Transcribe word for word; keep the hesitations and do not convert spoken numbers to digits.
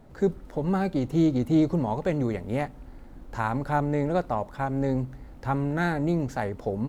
คือผมมากี่ทีกี่ทีคุณหมอก็เป็นอยู่อย่างเงี้ยถามคำนึงแล้วก็ตอบคำนึงทำหน้านิ่งใส่ผม